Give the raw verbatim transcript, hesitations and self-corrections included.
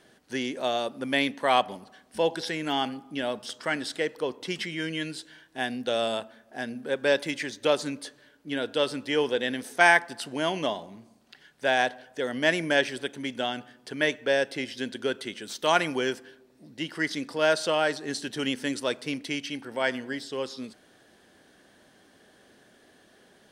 the, uh, the main problems. Focusing on, you know, trying to scapegoat teacher unions and, uh, and bad teachers doesn't, you know, doesn't deal with it. And in fact, it's well known that there are many measures that can be done to make bad teachers into good teachers, starting with decreasing class size, instituting things like team teaching, providing resources.